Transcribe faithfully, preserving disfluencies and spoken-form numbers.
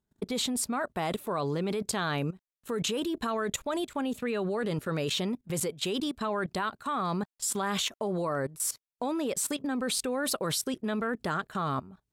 Edition smart bed for a limited time. For J D Power twenty twenty-three award information, visit j d power dot com slash awards. Only at Sleep Number stores or sleep number dot com.